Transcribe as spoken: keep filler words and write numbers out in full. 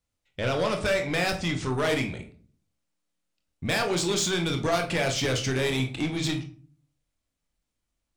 And I want to thank Matthew for writing me. Matt was listening to the broadcast yesterday, and he, he was in,